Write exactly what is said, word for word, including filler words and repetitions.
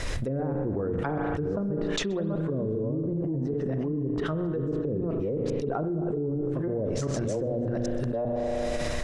Then afterward, after the summit to and fro, moving as if that were the tongue that spake, it uttered forth a voice, and said,